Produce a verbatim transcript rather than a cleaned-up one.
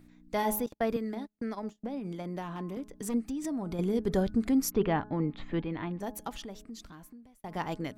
Da es sich bei den Märkten um Schwellenländer handelt, sind diese Modelle bedeutend günstiger und für den Einsatz auf schlechten Straßen besser geeignet.